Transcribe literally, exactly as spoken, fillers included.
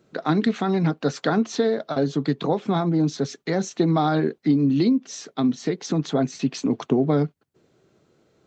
Angefangen hat das Ganze, also getroffen haben wir uns das erste Mal in Linz am sechsundzwanzigsten Oktober